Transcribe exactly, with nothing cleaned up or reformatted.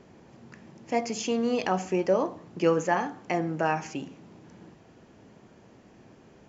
Fettuccine Alfredo Gyoza and Barfi